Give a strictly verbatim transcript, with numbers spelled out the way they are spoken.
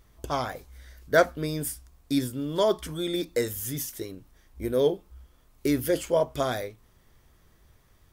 pi. That means it's not really existing, you know, a virtual pi.